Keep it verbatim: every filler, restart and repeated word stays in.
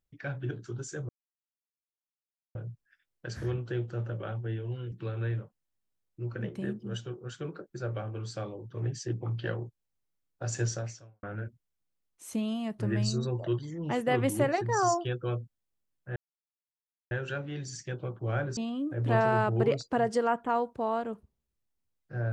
e cabelo toda semana. Mas como eu não tenho tanta barba, aí eu não plano aí, não. Nunca nem teve. Entendi. Acho que, eu, acho que eu nunca fiz a barba no salão, então nem sei como que é o, a sensação lá, né? Sim, eu Mas eles também. usam todos os Mas deve ser produtos, eles legal. esquentam. A, é, eu já vi eles esquentam a toalha, Sim, aí botam no para rosto. para dilatar o poro. É,